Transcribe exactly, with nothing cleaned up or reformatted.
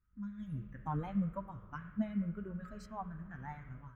ไม่แต่ตอนแรกมึงก็บอกป่ะแม่มึงก็ดูไม่ค่อยชอบมันตั้งแต่แรกแล้วอ่ะ